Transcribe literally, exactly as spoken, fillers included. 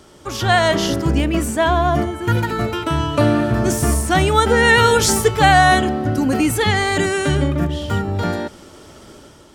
Gesto de amizade, sem um adeus sequer tu me dizeres.